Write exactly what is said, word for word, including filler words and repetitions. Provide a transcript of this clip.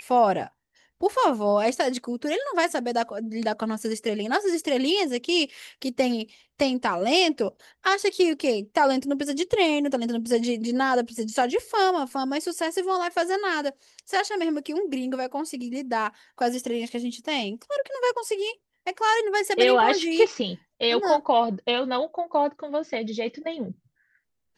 Fora. Por favor, a história de cultura, ele não vai saber dar, co- lidar com as nossas estrelinhas. Nossas estrelinhas aqui, que tem, tem talento, acha que o quê? Talento não precisa de treino, talento não precisa de, de nada, precisa de, só de fama, fama e sucesso e vão lá e fazer nada. Você acha mesmo que um gringo vai conseguir lidar com as estrelinhas que a gente tem? Claro que não vai conseguir. É claro, ele não vai saber nem Eu pra onde acho que ir. sim. Eu Não. concordo. Eu não concordo com você de jeito nenhum.